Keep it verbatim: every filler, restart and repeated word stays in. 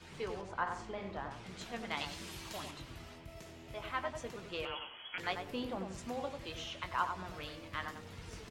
fills are slender and terminate in a point. Their habits are gregarious and they feed on smaller fish and other marine animals.